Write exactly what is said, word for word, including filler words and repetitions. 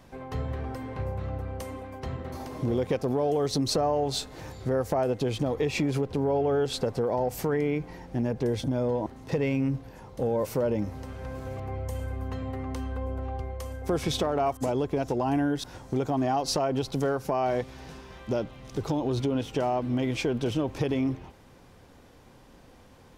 We look at the rollers themselves, verify that there's no issues with the rollers, that they're all free, and that there's no pitting or fretting. First, we start off by looking at the liners. We look on the outside just to verify that the coolant was doing its job, making sure that there's no pitting.